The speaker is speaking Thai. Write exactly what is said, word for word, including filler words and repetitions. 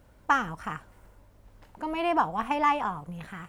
เปล่าค่ะก็ไม่ได้บอกว่าให้ไล่ออกนี่ค่ะ